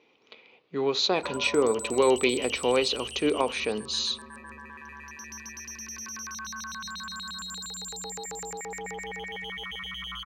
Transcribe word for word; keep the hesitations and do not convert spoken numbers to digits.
Your second shot will be a choice of two options.